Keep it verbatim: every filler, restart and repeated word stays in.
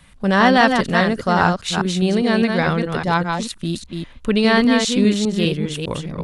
When I left at nine o'clock, she was kneeling on the ground at the doctor's feet, putting on his shoes and gaiters for him.